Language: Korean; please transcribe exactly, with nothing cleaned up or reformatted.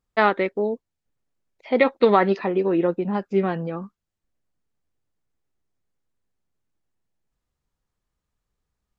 해야 되고, 체력도 많이 갈리고 이러긴 하지만요.